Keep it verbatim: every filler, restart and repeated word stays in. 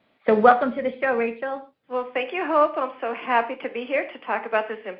So welcome to the show, Rachel. Well, thank you, Hope. I'm so happy to be here to talk about this